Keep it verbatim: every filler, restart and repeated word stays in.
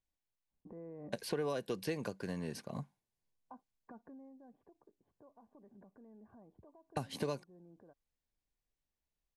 で、えそれは、えっと、全学年でですか？あ、学年じゃ、一く、一、あ、そうです、学年で、はい、一学あ、年で人が、ごじゅうにんくらい。